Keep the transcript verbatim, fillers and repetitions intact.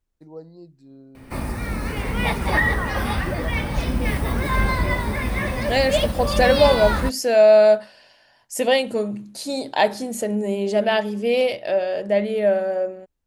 éloigné de... Ouais, je comprends totalement, mais en plus, euh, c'est vrai que qui, à qui ça n'est jamais arrivé euh, d'aller euh,